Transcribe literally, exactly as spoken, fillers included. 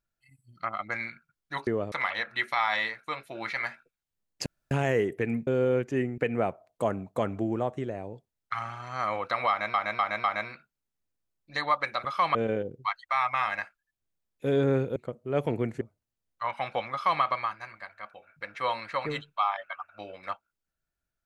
อ่าเป็นยุคฟิลอะครับสมัยดีฟาเฟื่องฟูใช่ไหมใช่เป็นเออจริงเป็นแบบก่อนก่อนบูรอบที่แล้วอ่าโอ้จังหวะนั้นหวะนั้นหวะนั้นหวะนั้นเรียกว่าเป็นตำก็เข้ามาเออหวะที่บ้ามากนะเออเออแล้วของคุณฟิลของของผมก็เข้ามาประมาณนั้นเหมือนกันครับผมเป็นช่วงช่วงที่ดีฟากำลังบูมเนาะ